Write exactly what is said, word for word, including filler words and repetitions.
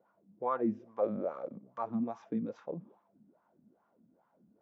What is Bah- Bahamas famous for?